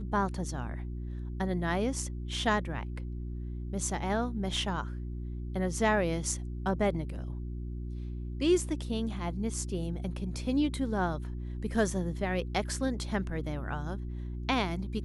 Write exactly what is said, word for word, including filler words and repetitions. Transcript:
Balthazar, Ananias, Shadrach, Misael, Meshach, and Azarias, Abednego. These the king had in esteem and continued to love, because of the very excellent temper they were of, and because